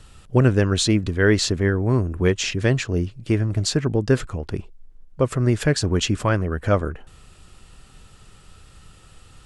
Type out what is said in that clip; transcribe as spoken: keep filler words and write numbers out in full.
One of them received a very severe wound, which eventually gave him considerable difficulty, but from the effects of which he finally recovered.